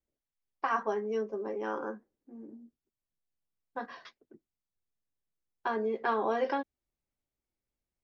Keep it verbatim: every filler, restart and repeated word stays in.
大环境怎么样啊？嗯，啊啊，您啊，我刚